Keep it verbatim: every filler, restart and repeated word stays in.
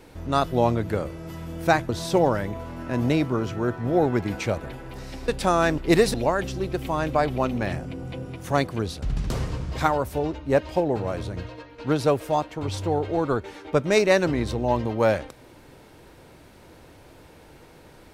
Not long ago, fact was soaring and neighbors were at war with each other. At the time, it is largely defined by one man, Frank Rizzo. Powerful yet polarizing, Rizzo fought to restore order, but made enemies along the way.